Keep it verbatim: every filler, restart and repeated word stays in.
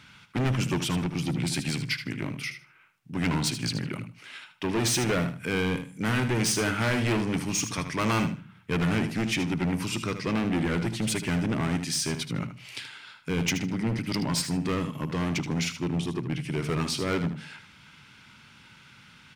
bin dokuz yüz doksan dokuzda bile sekiz buçuk milyondur. Bugün on sekiz milyon. Dolayısıyla e, neredeyse her yıl nüfusu katlanan ya da her iki üç yılda bir nüfusu katlanan bir yerde kimse kendine ait hissetmiyor. E, çünkü bugünkü durum aslında daha önce konuştuklarımızda da bir iki referans verdim.